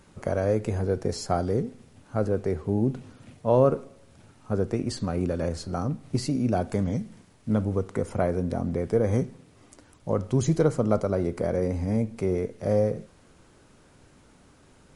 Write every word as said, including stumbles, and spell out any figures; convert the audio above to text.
कह रहा है कि हज़रत साले, हज़रत हूद और हज़रत इस्माईल अलैहिस्सलाम इसी इलाके में नबूवत के फ़राइज़ अंजाम देते रहे। और दूसरी तरफ अल्लाह ताला ये कह रहे हैं कि ए